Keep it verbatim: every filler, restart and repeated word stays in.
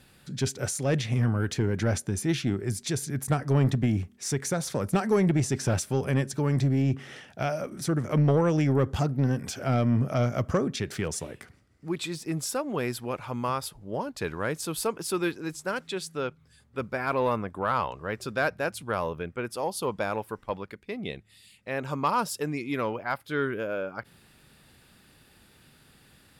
just a sledgehammer to address this issue is just, it's not going to be successful. It's not going to be successful, and it's going to be uh, sort of a morally repugnant um, uh, approach, it feels like. Which is in some ways what Hamas wanted, right? So some, so there's, it's not just the the battle on the ground, right? So that that's relevant, but it's also a battle for public opinion. And Hamas, and the you know after uh,